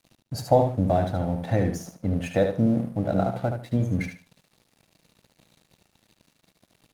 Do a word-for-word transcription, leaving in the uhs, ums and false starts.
Es folgten weitere Hotels in den Städten und eine attraktiven